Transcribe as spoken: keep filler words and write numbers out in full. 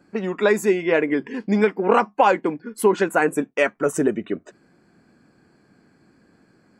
Utilise ചെയ്യുകയാണെങ്കിൽ നിങ്ങൾക്ക് ഉറപ്പായിട്ടും സോഷ്യൽ സയൻസിൽ എ പ്ലസ് ലഭിക്കും.